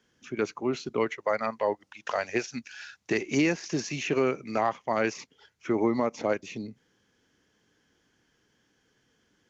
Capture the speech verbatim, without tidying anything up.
für das größte deutsche Weinanbaugebiet Rheinhessen der erste sichere Nachweis für römerzeitlichen